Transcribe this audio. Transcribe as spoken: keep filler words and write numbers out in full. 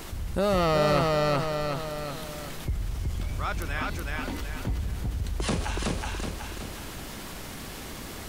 Uh. Roger that. Roger that.